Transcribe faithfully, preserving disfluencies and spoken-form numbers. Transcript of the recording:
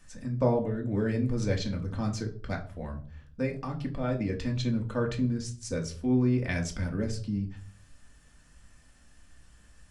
and Thalberg were in possession of the concert platform, they occupied the attention of cartoonists as fully as Paderewski